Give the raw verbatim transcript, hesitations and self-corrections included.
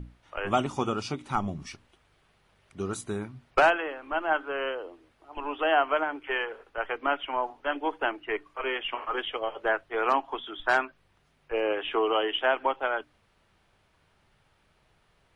ولی خدا رو شکر تموم شد. درسته؟ بله، من از همون روزهای اول هم که در خدمت شما بودم گفتم که کار شمارش در تهران خصوصا شورای شهر با توجه